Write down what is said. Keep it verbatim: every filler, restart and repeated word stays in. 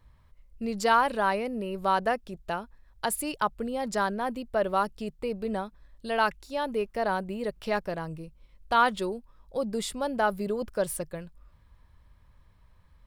Nizar ਰਾਯਨ ਨੇ ਵਾਅਦਾ ਕੀਤਾ, ਅਸੀਂ ਆਪਣੀਆਂ ਜਾਨਾਂ ਦੀ ਪਰਵਾਹ ਕੀਤੇ ਬਿਨਾਂ ਲੜਾਕਿਆਂ ਦੇ ਘਰਾਂ ਦੀ ਰੱਖਿਆ ਕਰਾਂਗੇ, ਤਾਂ ਜੋ ਉਹ ਦੁਸ਼ਮਣ ਦਾ ਵਿਰੋਧ ਕਰ ਸਕਣ।